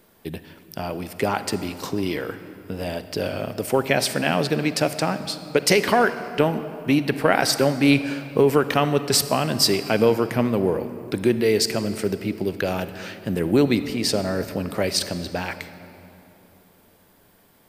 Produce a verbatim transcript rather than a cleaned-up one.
Uh, we've got to be clear that uh, the forecast for now is going to be tough times. But take heart. Don't be depressed. Don't be overcome with despondency. I've overcome the world. The good day is coming for the people of God, and there will be peace on earth when Christ comes back.